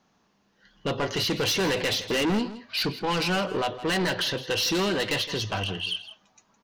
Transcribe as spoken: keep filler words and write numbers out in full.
La participació en aquest premi suposa la plena acceptació d'aquestes bases.